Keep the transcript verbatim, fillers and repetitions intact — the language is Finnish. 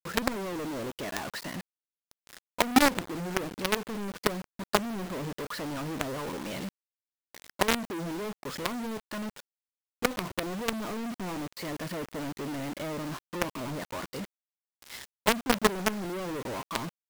hyvän joulumielikkeräykseen. On muitakin hyviä joulutunnuksia, mutta minun suositukseni on hyvä joulumieli. Olen siihen joskus lahjoittanut. Jokahtena vuonna olen saanut sieltä seitsemänkymmenen euron ruokalahjakortin. Ostan kyllä vähän jouluruokaa,